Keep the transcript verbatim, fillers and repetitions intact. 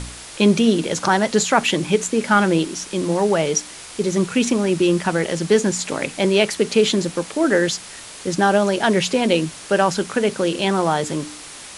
Indeed, as climate disruption hits the economies in more ways, it is increasingly being covered as a business story, and the expectations of reporters is not only understanding, but also critically analyzing